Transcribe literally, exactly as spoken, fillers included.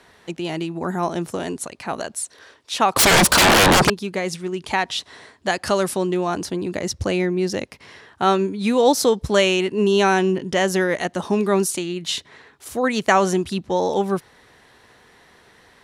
like the Andy Warhol influence, like how that's chock full of color. I think you guys really catch that colorful nuance when you guys play your music. Um, you also played Neon Desert at the Homegrown stage, forty thousand people, over